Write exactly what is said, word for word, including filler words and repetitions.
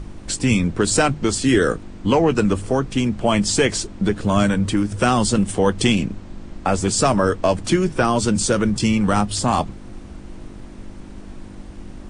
sixteen percent this year, lower than the fourteen point six percent decline in two thousand fourteen. As the summer of two thousand seventeen wraps up,